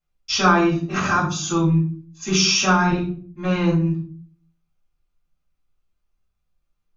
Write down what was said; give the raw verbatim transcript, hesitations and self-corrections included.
Traeth uchafswm, phisiau, myn.